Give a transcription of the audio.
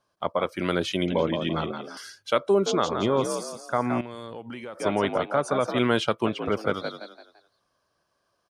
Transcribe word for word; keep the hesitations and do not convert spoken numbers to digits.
apară filmele și în limba originală. Și atunci, na, eu sunt cam obligat să mă uit acasă la filme și atunci prefer